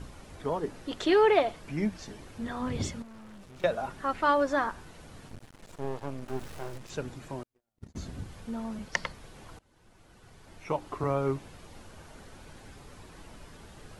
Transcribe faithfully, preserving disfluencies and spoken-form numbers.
Got it. You killed it. Beauty. Nice. You get that? How far was that? four hundred seventy-five yards. Nice. Shot crow.